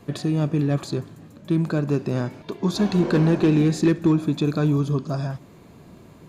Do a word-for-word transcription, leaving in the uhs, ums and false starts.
Right से यहाँ पे लेफ्ट से ट्रिम कर देते हैं, तो उसे ठीक करने के लिए स्लिप टूल फीचर का यूज़ होता है।